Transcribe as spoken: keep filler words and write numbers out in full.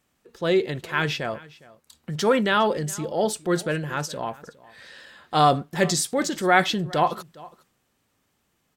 play, and cash out. Join now and see all sports betting has to offer. Um, head to sports interaction dot com.